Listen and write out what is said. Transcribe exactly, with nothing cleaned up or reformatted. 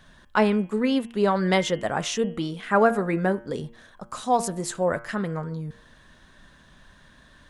I am grieved beyond measure that I should be, however remotely, a cause of this horror coming on you.